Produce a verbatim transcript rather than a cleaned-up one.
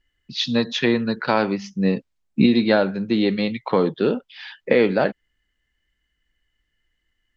İçine çayını, kahvesini, yeri geldiğinde yemeğini koyduğu evler.